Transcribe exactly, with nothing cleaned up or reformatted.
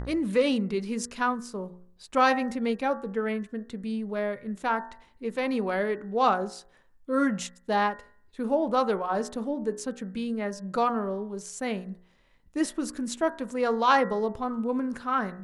In vain did his counsel, striving to make out the derangement to be where, in fact, if anywhere, it was, urged that, to hold otherwise, to hold that such a being as Goneril was sane, this was constructively a libel upon womankind.